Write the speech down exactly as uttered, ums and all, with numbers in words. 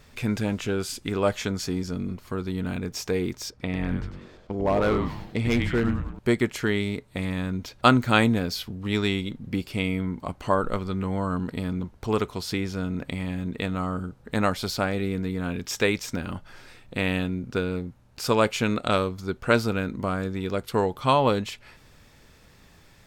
contentious election season for the United States, and a lot of hatred, bigotry, and unkindness really became a part of the norm in the political season and in our in our society in the United States now. And the selection of the president by the Electoral College